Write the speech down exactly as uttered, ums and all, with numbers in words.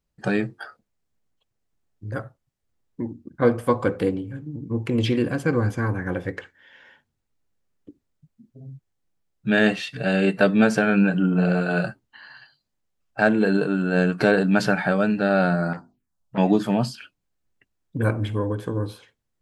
طيب. لا، حاول تفكر تاني، يعني ممكن نشيل الأسد وهساعدك على فكرة. ماشي. آه، طب مثلا ال- هل ال- ال- الك- مثلا الحيوان ده موجود في مصر؟ لا، مش موجود في مصر.